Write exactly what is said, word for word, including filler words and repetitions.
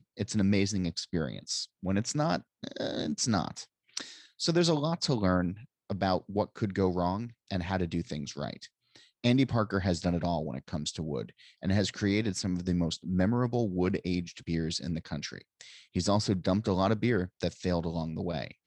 it's an amazing experience. When it's not, uh, it's not. So there's a lot to learn about what could go wrong and how to do things right. Andy Parker has done it all when it comes to wood and has created some of the most memorable wood-aged beers in the country. He's also dumped a lot of beer that failed along the way.